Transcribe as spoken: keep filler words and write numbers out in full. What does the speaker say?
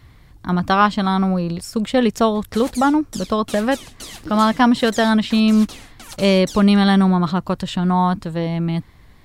המטרה שלנו היא סוג של ליצור תלות בנו בתור צוות, כלומר כמה שיותר אנשים אה, פונים אלינו מהמחלקות השונות